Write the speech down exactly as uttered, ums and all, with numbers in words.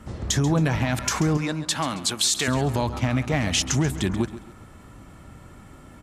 Two and a half trillion tons of sterile volcanic ash drifted with